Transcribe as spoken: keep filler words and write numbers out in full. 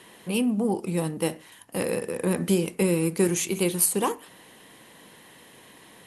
Bu yönde bir görüş ileri sürer.